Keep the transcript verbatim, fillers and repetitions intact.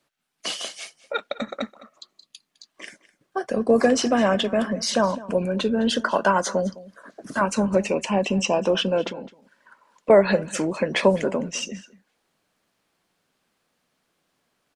啊，德国跟西班牙这边很像，我们这边是烤大葱，大葱和韭菜听起来都是那种味儿很足、很冲的东西。